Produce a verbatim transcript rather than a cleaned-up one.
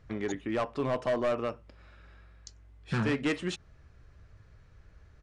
gerekiyor yaptığın hatalardan. İşte Hı. geçmiş